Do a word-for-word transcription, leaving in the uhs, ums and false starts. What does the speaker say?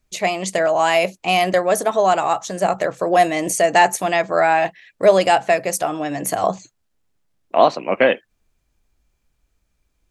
changed their life. And there wasn't a whole lot of options out there for women. So that's whenever I really got focused on women's health. Awesome. Okay.